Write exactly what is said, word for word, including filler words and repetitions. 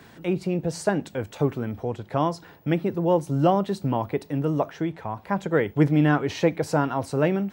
eighteen percent of total imported cars, making it the world's largest market in the luxury car category. With me now is Sheikh Ghassan Al Suleiman,